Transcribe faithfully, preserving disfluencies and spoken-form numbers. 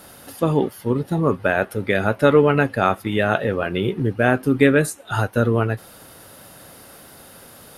ފަހު ފުރަތަމަ ބައިތުގެ ހަތަރުވަނަ ކާފިޔާ އެވަނީ މިބައިތުގެވެސް ހަތަރުވަނަކަށް